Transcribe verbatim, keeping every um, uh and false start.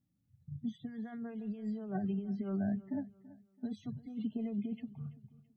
Üstümüzden böyle geziyorlardı, geziyorlardı. Burası çok tehlikeli, bir de çok